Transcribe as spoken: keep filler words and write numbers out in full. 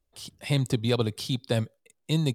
him to be able to keep them in the